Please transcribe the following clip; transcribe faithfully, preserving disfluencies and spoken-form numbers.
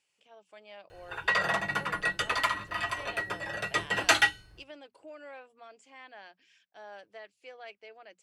California or even, even the corner of Montana uh, that feel like they want to